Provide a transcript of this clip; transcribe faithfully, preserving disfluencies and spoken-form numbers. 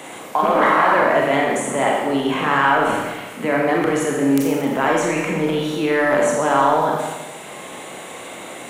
all the other events that we have. There are members of the Museum Advisory Committee here as well.